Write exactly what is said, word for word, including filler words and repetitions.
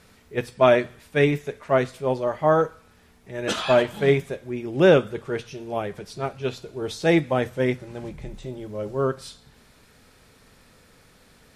It's by faith that Christ fills our heart, and it's by faith that we live the Christian life. It's not just that we're saved by faith and then we continue by works.